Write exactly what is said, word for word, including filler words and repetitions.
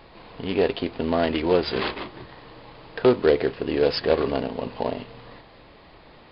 You got to keep in mind he was a code breaker for the U S government at one point.